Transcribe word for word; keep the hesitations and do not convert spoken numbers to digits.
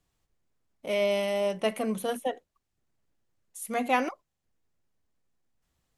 آه، ده كان مسلسل. سمعتي عنه؟